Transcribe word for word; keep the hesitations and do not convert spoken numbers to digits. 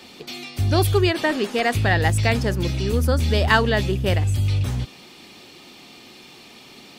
Dos cubiertas ligeras para las canchas multiusos de aulas ligeras.